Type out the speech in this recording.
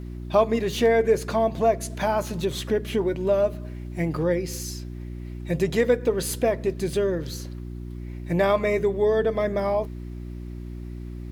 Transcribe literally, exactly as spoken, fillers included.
Help me to share this complex passage of Scripture with love and grace, and to give it the respect it deserves. And now may the word of my mouth